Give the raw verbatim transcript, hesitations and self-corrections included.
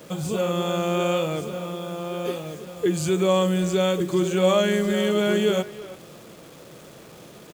ای صدا میزد کجایی میبگه